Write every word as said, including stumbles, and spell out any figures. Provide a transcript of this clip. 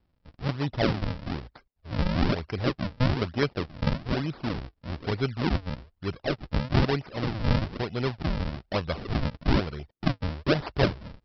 Every time you work, I can help you feel a gift of fully cool, pointed blue, without once any appointment of, of the holiday. Best part